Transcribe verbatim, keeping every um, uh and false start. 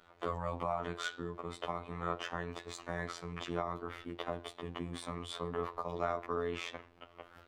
The robotics group was talking about trying to snag some geography types to do some sort of collaboration.